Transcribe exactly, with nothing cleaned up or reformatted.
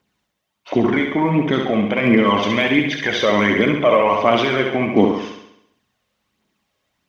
Currículum que comprenga els mèrits que s'al·leguen per a la fase de concurs.